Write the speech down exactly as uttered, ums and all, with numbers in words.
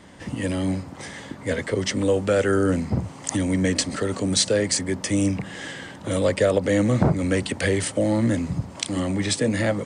You know, you got to coach them a little better. And, you know, we made some critical mistakes. A good team uh, like Alabama, will make you pay for them. And um, we just didn't have it.